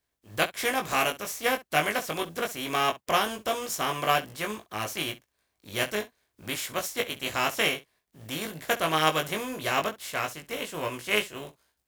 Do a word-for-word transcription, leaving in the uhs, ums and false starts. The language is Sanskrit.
दक्षिणभारतस्य तमिळसमुद्रसीमाप्रान्तं साम्राज्यम् आसीत् यत् विश्वस्य इतिहासे दीर्घतमावधिं यावत् शासितेषु वंशेषु